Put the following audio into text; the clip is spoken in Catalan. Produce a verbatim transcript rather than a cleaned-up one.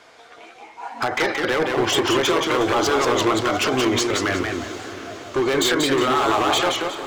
Aquest preu constitueix el preu base de l'esmentat subministrament, podent ser millorar a la baixa